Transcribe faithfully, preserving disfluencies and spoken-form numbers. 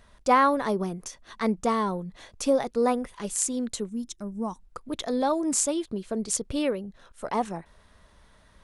Down I went, and down, till at length I seemed to reach a rock which alone saved me from disappearing forever.